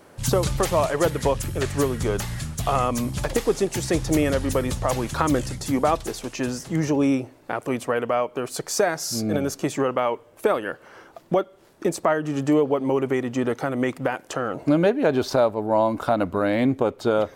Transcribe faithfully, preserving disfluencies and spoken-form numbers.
So first of all, I read the book and it's really good. Um, I think what's interesting to me, and everybody's probably commented to you about this, which is usually athletes write about their success, mm. and in this case you wrote about failure. What inspired you to do it? What motivated you to kind of make that turn? Now, maybe I just have a wrong kind of brain, but uh,